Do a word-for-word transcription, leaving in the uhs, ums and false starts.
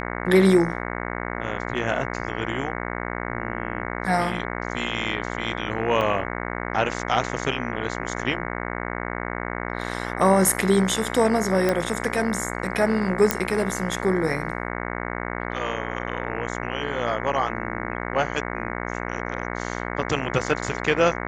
غريو. آه، فيها قتل غريو. مم، اه. في في في اللي هو، عارف عارفة فيلم اسمه سكريم؟ اه سكريم شفته وانا صغيرة، شفت كام س- كام جزء كده بس مش كله يعني. آه، هو اسمه ايه؟ عبارة عن واحد آه، قاتل متسلسل كده،